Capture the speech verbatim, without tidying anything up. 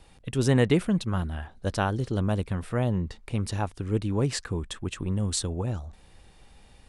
It was in a different manner that our little American friend came to have the ruddy waistcoat which we know so well.